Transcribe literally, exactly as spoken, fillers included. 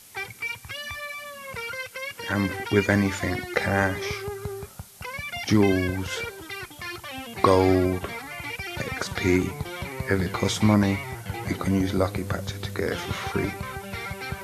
And with anything, cash, jewels, gold, X P, if it costs money, you can use Lucky Patcher to get it for free.